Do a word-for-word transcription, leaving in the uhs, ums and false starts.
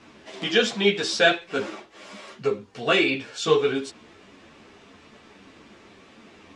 You just need to set the, the blade so that it's